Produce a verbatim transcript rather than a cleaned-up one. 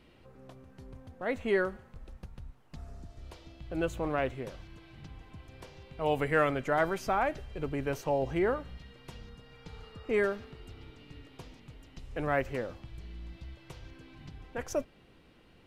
right here, and this one right here. Now over here on the driver's side, it'll be this hole here, here, and right here. Next up,